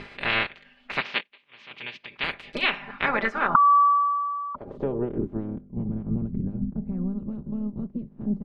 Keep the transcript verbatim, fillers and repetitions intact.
uh, classic misogynistic deck. Yeah, I would as well. Still rooting for a one-minute monarchy, though. Okay, we'll, we'll, we'll, we'll keep